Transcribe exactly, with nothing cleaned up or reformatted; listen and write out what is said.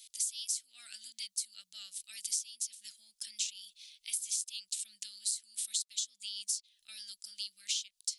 The saints who are alluded to above are the saints of the whole country, as distinct from those who, for special deeds, are locally worshipped.